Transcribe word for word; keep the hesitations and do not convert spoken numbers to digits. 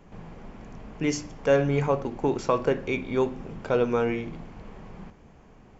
please tell me how to cook Salted Egg Yolk Calamari